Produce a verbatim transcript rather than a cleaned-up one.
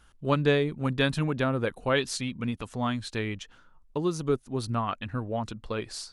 One day, when Denton went down to that quiet seat beneath the flying stage, Elizabeth was not in her wonted place.